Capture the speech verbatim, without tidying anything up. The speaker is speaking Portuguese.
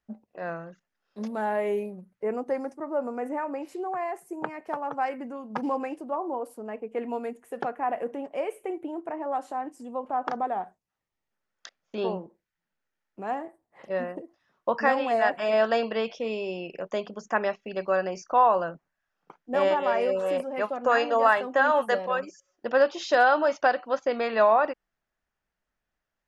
É. Mas eu não tenho muito problema. Mas realmente não é assim aquela vibe do, do momento do almoço, né? Que é aquele momento que você fala, cara, eu tenho esse tempinho para relaxar antes de voltar a trabalhar. Sim, Pô, né? é. Ô, Não Karina, é. é, eu lembrei que eu tenho que buscar minha filha agora na escola. Não, vai lá, eu É, preciso eu tô retornar a indo lá, ligação que me então, depois, fizeram. depois eu te chamo, espero que você melhore.